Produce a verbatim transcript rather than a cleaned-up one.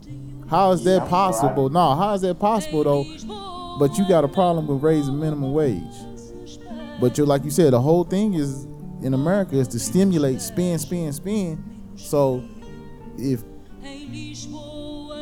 How is that possible? No, how is that possible though? But you got a problem with raising minimum wage. But you're like you said, the whole thing is in America is to stimulate, spend, spend, spend. So if